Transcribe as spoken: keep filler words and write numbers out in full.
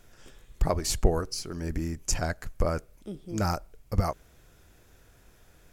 probably sports or maybe tech, but mm-hmm. not about.